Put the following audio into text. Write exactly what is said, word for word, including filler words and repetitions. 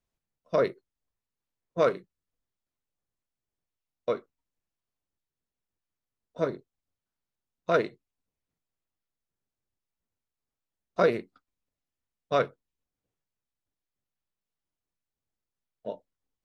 はい。はい。はい。はい。はい。はい。はい。あ、